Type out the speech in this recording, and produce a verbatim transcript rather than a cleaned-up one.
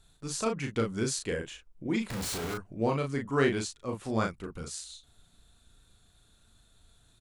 The subject of this sketch we consider one of the greatest of philanthropists.